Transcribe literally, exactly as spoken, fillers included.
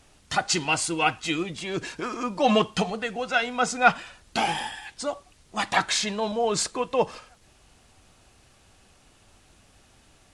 立ちますは重々ごもっともでございますが、どうぞ私の申すこと。